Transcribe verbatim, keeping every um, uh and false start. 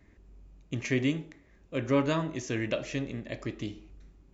In trading a drawdown is a reduction in equity